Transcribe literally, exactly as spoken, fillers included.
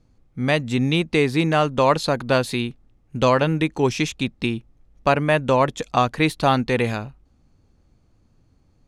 ਮੈਂ ਜਿੰਨੀ ਤੇਜ਼ੀ ਨਾਲ ਦੌੜ ਸਕਦਾ ਸੀ, ਦੌੜਨ ਦੀ ਕੋਸ਼ਿਸ਼ ਕੀਤੀ ਪਰ ਮੈਂ ਦੌੜ 'ਚ ਆਖਰੀ ਸਥਾਨ 'ਤੇ ਰਿਹਾ।